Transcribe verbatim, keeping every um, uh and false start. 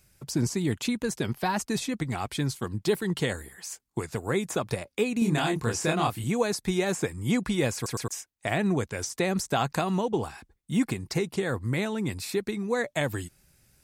and see your cheapest and fastest shipping options from different carriers. With rates up to eighty-nine percent off U S P S and U P S. And with the Stamps dot com mobile app, you can take care of mailing and shipping wherever you